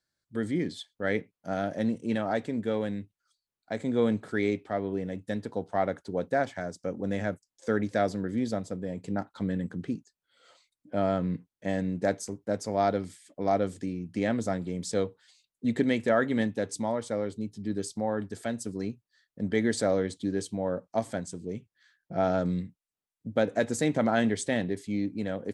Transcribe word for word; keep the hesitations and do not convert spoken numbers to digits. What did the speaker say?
reviews, right? Uh, and you know, I can go and I can go and create probably an identical product to what Dash has, but when they have thirty thousand reviews on something, I cannot come in and compete. Um, and that's that's a lot of a lot of the the Amazon game. So you could make the argument that smaller sellers need to do this more defensively, and bigger sellers do this more offensively. Um, but at the same time, I understand if you you know if